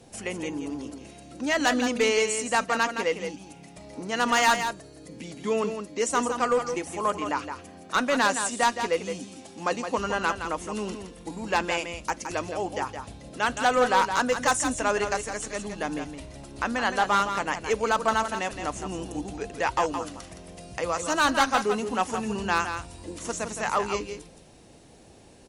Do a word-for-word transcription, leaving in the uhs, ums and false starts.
filɛ ninnu ye diɲɛ lamini bɛ sida bana kɛlɛli ɲɛnamaya bidon décembre kalo tile fɔlɔ de la an bɛna sida kɛlɛli Mali kɔnɔna na kunnafoniw olu lamɛn a tigilamɔgɔw da n'an tilal'o la an bɛ Kassim Tarawele ka sɛgɛsɛgɛliw lamɛn an bɛna laban ka na Ebola bana fana kunnafoniw olu da aw ma ayiwa san'an da ka don ni kunnafoni ninnu na u fɛsɛfɛsɛ aw ye